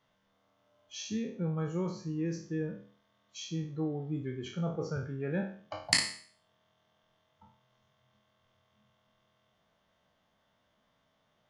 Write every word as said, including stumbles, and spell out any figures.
Și mai jos este și două video. Deci când apăsăm pe ele,